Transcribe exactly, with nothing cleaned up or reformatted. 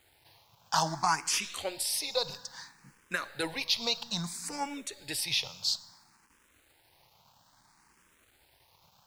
I will buy it. She considered it. Now, the rich make informed decisions.